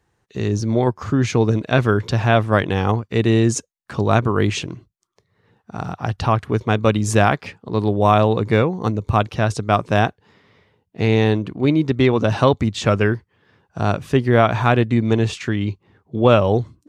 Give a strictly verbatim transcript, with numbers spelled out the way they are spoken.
is more crucial than ever to have right now. It is collaboration. Uh, I talked with my buddy Zach a little while ago on the podcast about that, and we need to be able to help each other uh, figure out how to do ministry well